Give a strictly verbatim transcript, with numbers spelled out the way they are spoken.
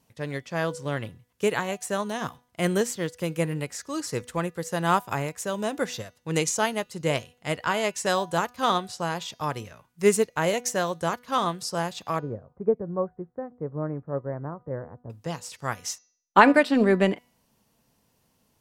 on your child's learning. Get I X L now. And listeners can get an exclusive twenty percent off I X L membership when they sign up today at IXL.com slash audio. Visit IXL.com slash audio to get the most effective learning program out there at the best price. I'm Gretchen Rubin.